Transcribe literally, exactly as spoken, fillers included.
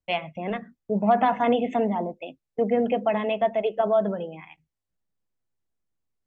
पे आते हैं ना, वो बहुत आसानी से समझा लेते हैं क्योंकि उनके पढ़ाने का तरीका बहुत बढ़िया है।